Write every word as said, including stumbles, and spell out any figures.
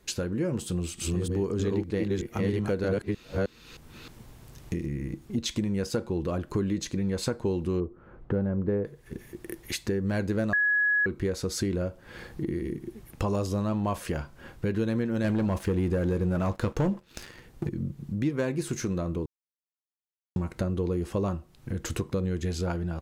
biliyor musunuz? Bu özellikle Amerika'da içkinin yasak olduğu, alkollü içkinin yasak olduğu dönemde işte merdiven piyasasıyla e, palazlanan mafya ve dönemin önemli mafya liderlerinden Al Capone e, bir vergi suçundan dolayı dolayı falan e, tutuklanıyor, cezaevine